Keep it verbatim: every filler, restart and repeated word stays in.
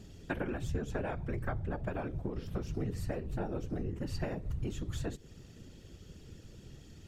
La relació serà aplicable per al curs dos mil setze dos mil disset i successivament.